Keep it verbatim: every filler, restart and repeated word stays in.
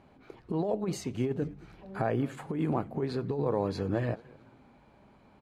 Logo em seguida, aí foi uma coisa dolorosa, né?